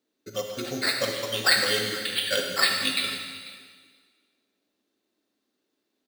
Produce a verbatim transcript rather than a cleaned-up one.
Überprüfungskonferenz neue Möglichkeiten zu bieten.